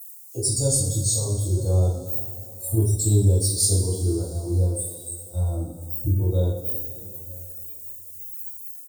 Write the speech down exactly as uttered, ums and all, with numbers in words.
It's a testament to the sovereignty of God. With the team that's assembled here right now, we have um, people that